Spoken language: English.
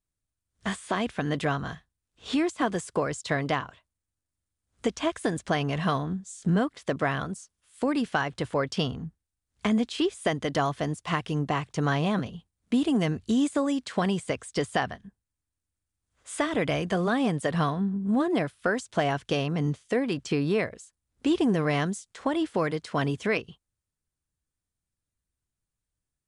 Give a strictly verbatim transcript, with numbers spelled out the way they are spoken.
Aside from the drama, here's how the scores turned out. The Texans playing at home smoked the Browns forty-five to fourteen, and the Chiefs sent the Dolphins packing back to Miami, beating them easily twenty-six to seven. Saturday, the Lions at home won their first playoff game in thirty-two years, beating the Rams twenty-four to twenty-three.